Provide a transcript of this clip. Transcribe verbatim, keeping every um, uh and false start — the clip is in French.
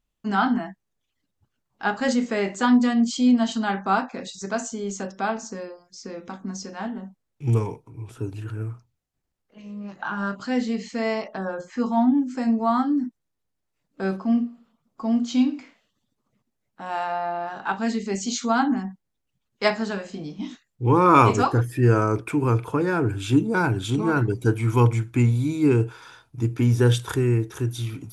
Hunan. Après, j'ai fait Zhangjiajie National Park. Je sais pas si ça te parle, ce, ce parc national. Non, ça dit rien. Et après, j'ai fait euh, Furong, Fengguan, euh, Kong, Kongqing. Euh, après, j'ai fait Sichuan. Et après, j'avais fini. Et Waouh, mais t'as toi? fait un tour incroyable, génial, génial. Ouais. Mais t'as dû voir du pays, euh, des paysages très, très, div-